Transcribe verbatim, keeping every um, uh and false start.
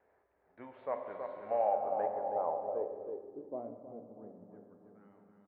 Do something small to make it sound big. This find different sound.